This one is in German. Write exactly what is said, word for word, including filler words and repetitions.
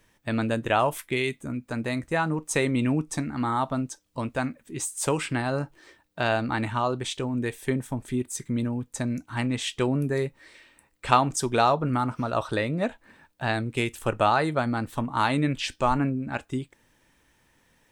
wenn man dann drauf geht und dann denkt, ja, nur zehn Minuten am Abend und dann ist so schnell ähm, eine halbe Stunde, fünfundvierzig Minuten, eine Stunde, kaum zu glauben, manchmal auch länger, ähm, geht vorbei, weil man vom einen spannenden Artikel